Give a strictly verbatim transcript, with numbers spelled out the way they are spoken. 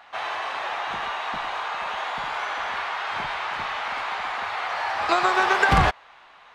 No, no, no, no, no!